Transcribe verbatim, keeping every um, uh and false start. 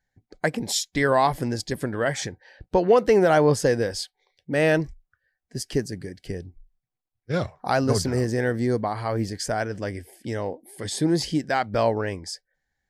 I can steer off in this different direction. But one thing that I will say this, man, this kid's a good kid. Yeah. I listened no to his interview about how he's excited. Like if, you know, for as soon as he, that bell rings,